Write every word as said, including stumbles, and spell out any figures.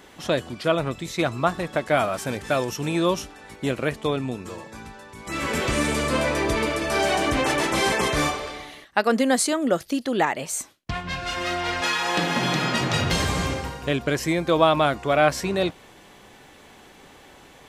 Vamos a escuchar las noticias más destacadas en Estados Unidos y el resto del mundo. A continuación, los titulares. El presidente Obama actuará sin el